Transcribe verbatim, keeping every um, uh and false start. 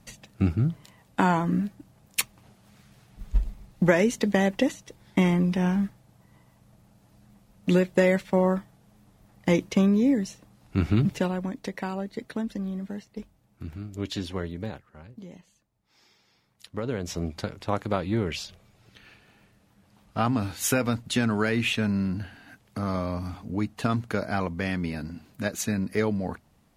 Mm-hmm. Um, raised a Baptist and uh, lived there for eighteen years mm-hmm. until I went to college at Clemson University. Mm-hmm. Which is where you met, right? Yes. Brother Ensign, t- talk about yours. I'm a seventh generation uh, Wetumpka Alabamian. That's in Elmore